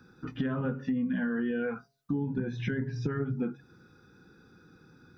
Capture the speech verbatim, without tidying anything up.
Gallatin Area School District serves the